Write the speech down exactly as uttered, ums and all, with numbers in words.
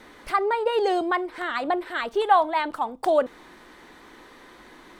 ฉันไม่ได้ลืมมันหายมันหายที่โรงแรมของคุณ